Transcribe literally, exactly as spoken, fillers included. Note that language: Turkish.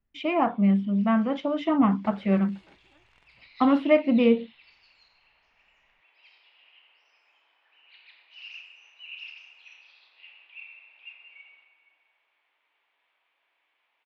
şey yapmıyorsunuz. Ben de çalışamam atıyorum. Ama sürekli bir